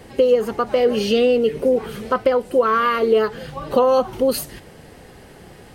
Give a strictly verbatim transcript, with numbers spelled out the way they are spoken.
limpeza, papel higiênico, papel toalha, copos.